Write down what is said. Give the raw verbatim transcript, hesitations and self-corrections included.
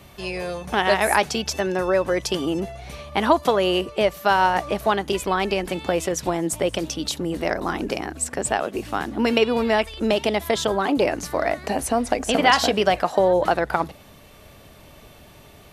You, I, I teach them the real routine, and hopefully, if uh, if one of these line dancing places wins, they can teach me their line dance, because that would be fun. And we maybe we like make an official line dance for it. That sounds like so maybe that fun. Should be like a whole other competition.